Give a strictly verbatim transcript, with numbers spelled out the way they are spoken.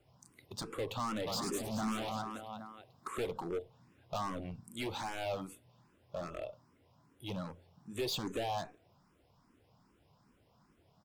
it's a protonics. It's not, not critical. Um, you have, uh, you know, this or that